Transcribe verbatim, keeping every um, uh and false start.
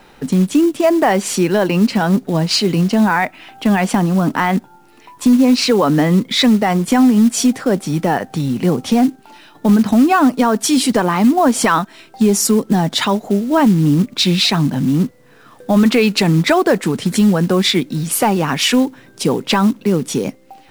今今天的喜乐凌晨，我是林真儿，真儿向您问安。今天是我们圣诞降临期特辑的第六天，我们同样要继续的来默想耶稣那超乎万名之上的名。我们这一整周的主题经文都是以赛亚书九章六节。